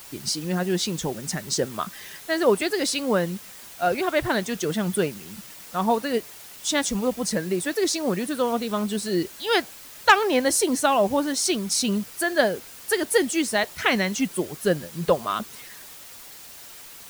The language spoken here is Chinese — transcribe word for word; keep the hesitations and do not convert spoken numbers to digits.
演戏，因为他就是性丑闻缠身嘛。但是我觉得这个新闻，呃，因为他被判了就九项罪名，然后这个现在全部都不成立，所以这个新闻我觉得最重要的地方就是，因为当年的性骚扰或是性侵，真的这个证据实在太难去佐证了，你懂吗？